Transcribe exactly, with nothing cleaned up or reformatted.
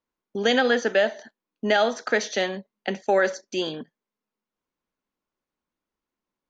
Lynn Elizabeth, Nels Christian, and Forrest Dean.